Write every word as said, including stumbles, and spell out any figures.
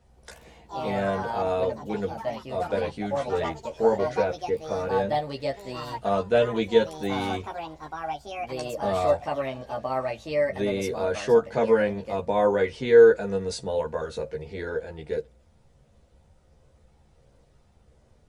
and uh, wouldn't have uh, been a hugely horrible trap to get caught in. Then we get the. Uh, then we get the. The uh, short covering uh, bar right here. And the, then the uh, short covering uh, bar right here, and then the smaller bars up in here, and you get.